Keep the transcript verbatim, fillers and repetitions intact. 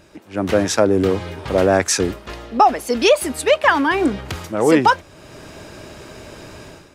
J'aime bien ça aller là, relaxer. Bon, mais c'est bien situé quand même. Ben oui. C'est pas